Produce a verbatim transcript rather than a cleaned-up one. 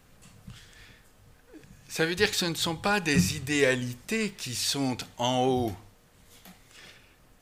Ça veut dire que ce ne sont pas des idéalités qui sont en haut.